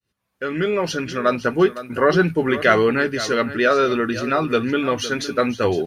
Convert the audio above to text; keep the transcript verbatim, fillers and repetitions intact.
El mil nou-cents noranta-vuit, Rosen publicava una edició ampliada de l'original del mil nou-cents setanta-u.